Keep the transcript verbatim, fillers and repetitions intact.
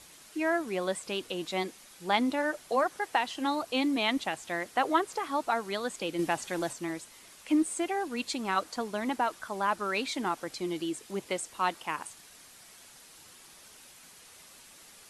If you're a real estate agent, lender, or professional in Manchester that wants to help our real estate investor listeners, consider reaching out to learn about collaboration opportunities with this podcast.